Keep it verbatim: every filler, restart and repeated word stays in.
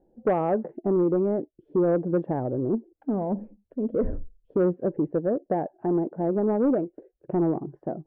blog and reading it healed the child in me. Oh, thank you. Here's a piece of it that I might cry again while reading. It's kind of long, so